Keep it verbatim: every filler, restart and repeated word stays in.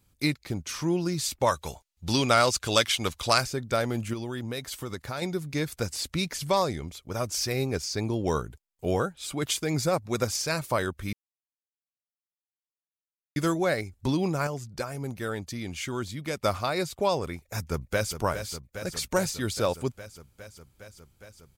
it can truly sparkle. Blue Nile's collection of classic diamond jewelry makes for the kind of gift that speaks volumes without saying a single word. Or switch things up with a sapphire piece. Either way, Blue Nile's Diamond Guarantee ensures you get the highest quality at the best price. Express yourself with